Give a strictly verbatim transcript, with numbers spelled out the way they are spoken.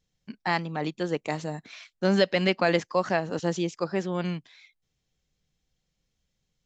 animalitos de casa. Entonces depende cuál escojas. O sea, si escoges un